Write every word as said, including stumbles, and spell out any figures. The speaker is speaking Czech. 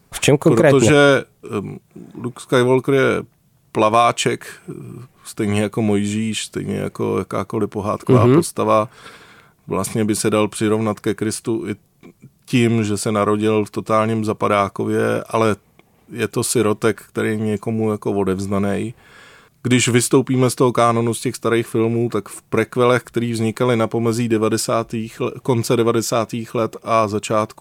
V čem konkrétně? Protože Luke Skywalker je plaváček, stejně jako Mojžíš, stejně jako jakákoliv pohádková mm-hmm. postava. Vlastně by se dal přirovnat ke Kristu i tím, že se narodil v totálním zapadákově, ale je to sirotek, který je někomu jako odevzdaný. Když vystoupíme z toho kánonu z těch starých filmů, tak v prequelech, který vznikaly na pomezí devadesátých konce devadesátých let a začátku